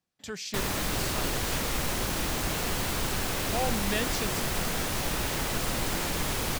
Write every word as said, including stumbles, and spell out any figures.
mentorship. Paul mentions